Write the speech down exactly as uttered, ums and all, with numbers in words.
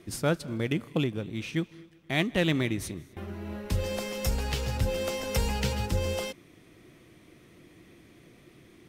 research, medical legal issue and telemedicine.